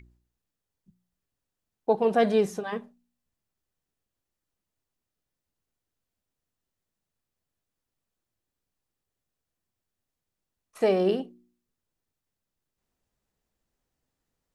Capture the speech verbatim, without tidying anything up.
Por conta disso, né? Sei.